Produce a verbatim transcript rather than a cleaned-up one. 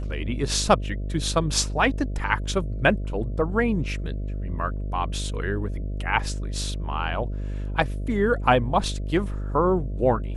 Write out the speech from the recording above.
lady is subject to some slight attacks of mental derangement," remarked Bob Sawyer with a ghastly smile. "I fear I must give her warning."